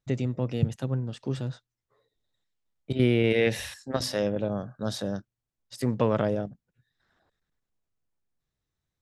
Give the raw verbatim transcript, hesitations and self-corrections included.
de tiempo que me está poniendo excusas. Y no sé, bro, no sé. Estoy un poco rayado.